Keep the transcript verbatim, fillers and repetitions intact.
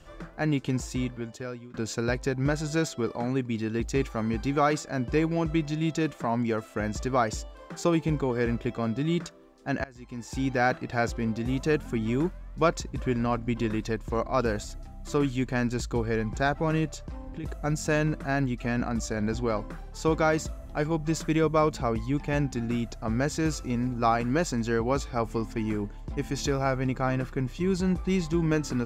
and you can see it will tell you the selected messages will only be deleted from your device and they won't be deleted from your friend's device. So you can go ahead and click on delete, and as you can see that it has been deleted for you, but it will not be deleted for others. So you can just go ahead and tap on it, click unsend, and you can unsend as well. So guys, I hope this video about how you can delete a message in Line Messenger was helpful for you. If you still have any kind of confusion, please do mention